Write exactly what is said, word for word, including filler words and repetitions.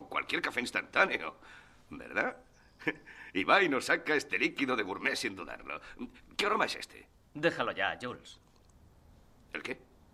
cualquier café instantáneo, ¿verdad? Y va y nos saca este líquido de gourmet sin dudarlo. ¿Qué aroma es este? Déjalo ya, Jules. ¿El qué?